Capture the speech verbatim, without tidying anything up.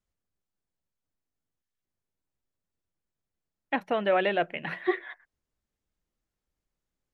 Hasta donde vale la pena.